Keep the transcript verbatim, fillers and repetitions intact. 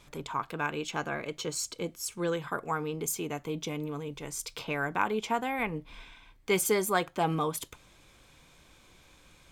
They talk about each other. It just, it's really heartwarming to see that they genuinely just care about each other. And this is like the most